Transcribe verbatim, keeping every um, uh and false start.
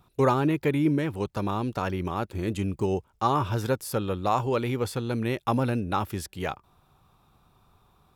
قرآن کریم میں وہ تمام تعلیمات ہیں جن کو آنحضرت صلی اللہ علیہ وسلم نے عملاً نافذ کیا۔